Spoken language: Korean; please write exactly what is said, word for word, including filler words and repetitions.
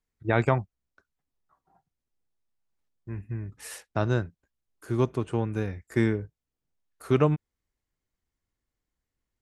야경. 음, 음. 나는 그것도 좋은데 그 그런